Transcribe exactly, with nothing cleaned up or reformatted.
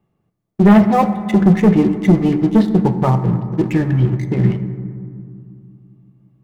that helped to contribute to the logistical problems that Germany experienced.